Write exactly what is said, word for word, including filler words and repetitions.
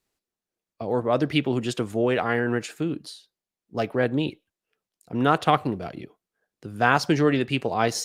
or other people who just avoid iron-rich foods like red meat. I'm not talking about you. The vast majority of the people I